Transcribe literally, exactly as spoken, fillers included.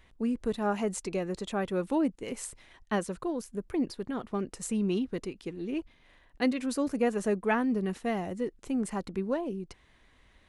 We put our heads together to try to avoid this, as of course the prince would not want to see me particularly, and it was altogether so grand an affair that things had to be weighed.